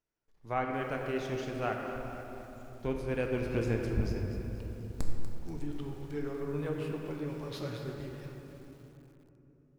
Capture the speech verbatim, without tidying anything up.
Wagner, Takeshi, Yoshizaki. Todos os vereadores presentes e presentes. Convido o vereador Nelson para ler uma passagem da Bíblia.